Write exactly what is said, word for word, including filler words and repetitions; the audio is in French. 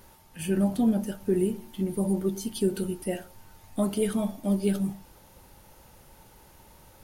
Je l'entends m'interpeller, d'une voix robotique et autoritaire: « Enguerrand, Enguerrand.